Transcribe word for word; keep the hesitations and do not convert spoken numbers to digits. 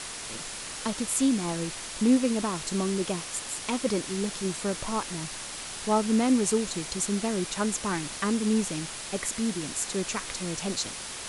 I could see Mary moving about among the guests, evidently looking for a partner, while the men resorted to some very transparent and amusing expedients to attract her attention.